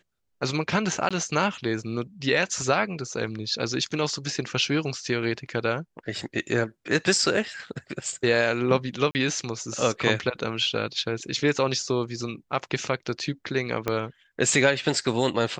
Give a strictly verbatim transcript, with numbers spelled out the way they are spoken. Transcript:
Also man kann das alles nachlesen, nur die Ärzte sagen das einem nicht. Also ich bin auch so ein bisschen Verschwörungstheoretiker da. Ich, ja, bist du echt? Der Lobby Lobbyismus ist Okay. komplett am Start. Ich weiß, ich will jetzt auch nicht so wie so ein abgefuckter Typ klingen, aber Ist egal, ich bin's gewohnt. Mein,